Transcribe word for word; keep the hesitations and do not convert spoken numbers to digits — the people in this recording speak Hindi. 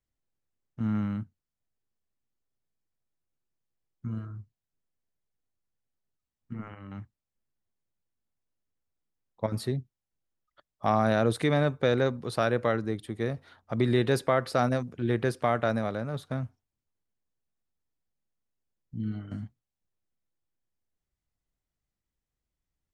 हम्म। हम्म। हम्म। कौन सी? हाँ यार, उसके मैंने पहले सारे पार्ट देख चुके हैं। अभी लेटेस्ट पार्ट्स आने लेटेस्ट पार्ट आने वाला है ना उसका। हम्म।